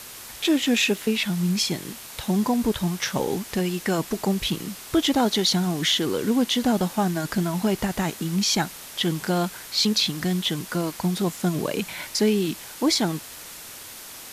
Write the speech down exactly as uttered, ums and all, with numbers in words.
这就是非常明显同工不同酬的一个不公平。不知道就相安无事了，如果知道的话呢，可能会大大影响整个心情跟整个工作氛围。所以我想